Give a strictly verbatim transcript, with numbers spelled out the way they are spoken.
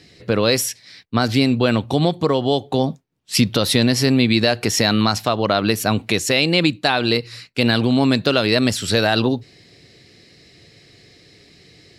pero es más bien, bueno, ¿cómo provoco situaciones en mi vida que sean más favorables, aunque sea inevitable que en algún momento de la vida me suceda algo